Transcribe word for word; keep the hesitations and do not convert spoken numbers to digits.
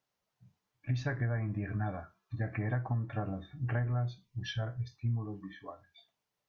Lisa queda indignada, ya que era contra las reglas usar estímulos visuales.